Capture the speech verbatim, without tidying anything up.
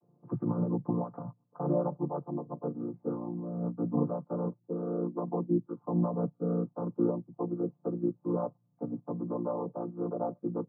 Potrzyma tego Polaka. Kariera Pływacza można powiedzieć się wydłuża. Teraz zawodnicy są nawet startujący powyżej czterdziestu lat. Kiedyś to wyglądało tak, że raczej do